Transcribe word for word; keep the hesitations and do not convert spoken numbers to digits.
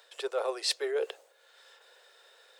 to the Holy Spirit.